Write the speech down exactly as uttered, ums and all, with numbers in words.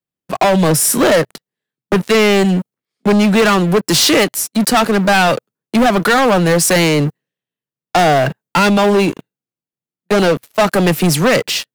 almost slipped. But then when you get on With the Shits, you talking about, you have a girl on there saying, uh, I'm only gonna fuck him if he's rich.